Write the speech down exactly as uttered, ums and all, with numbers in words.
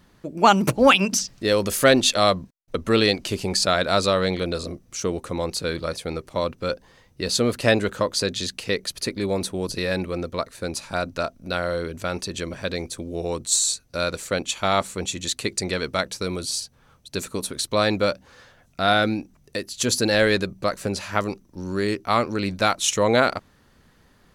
one point. Yeah, well, the French are a brilliant kicking side, as are England, as I'm sure we'll come on to later in the pod. But yeah, some of Kendra Cocksedge's kicks, particularly one towards the end when the Black Ferns had that narrow advantage and were heading towards uh, the French half, when she just kicked and gave it back to them, was, was difficult to explain. But um, it's just an area that Black Ferns haven't re- aren't really that strong at.